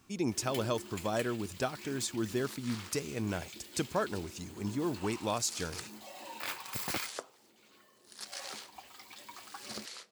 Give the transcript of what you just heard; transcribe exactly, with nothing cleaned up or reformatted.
Leading telehealth provider with doctors who are there for you day and night to partner with you in your weight loss journey.